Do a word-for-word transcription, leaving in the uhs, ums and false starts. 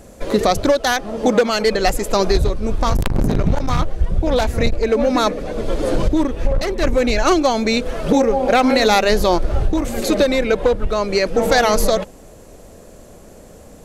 qu'il fasse trop tard pour demander de l'assistance des autres. Nous pensons que c'est le moment pour l'Afrique et le moment pour intervenir en Gambie, pour ramener la raison, pour soutenir le peuple gambien, pour faire en sorte